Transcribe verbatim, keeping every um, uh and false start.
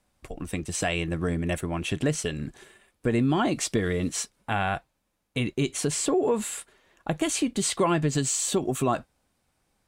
important thing to say in the room and everyone should listen. But in my experience, uh, it, it's a sort of, I guess you'd describe it as sort of like